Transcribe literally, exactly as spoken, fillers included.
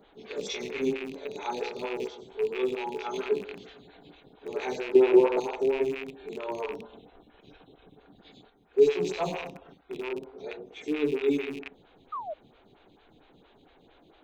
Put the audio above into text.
because champion at the highest levels for a really long time. You know, it hasn't really worked out for him. You know, um, this was tough. You know, I truly believe